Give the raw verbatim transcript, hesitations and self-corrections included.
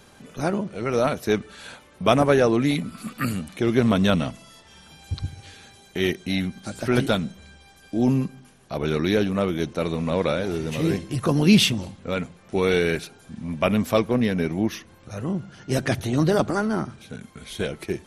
Claro. Es verdad. Este, van a Valladolid, creo que es mañana, eh, y fletan un... A Valladolid hay una que tarda una hora, ¿eh? Desde Madrid. Sí, y comodísimo. Bueno, pues van en Falcon y en Airbus. Claro. Y a Castellón de la Plana. Sí, o sea que...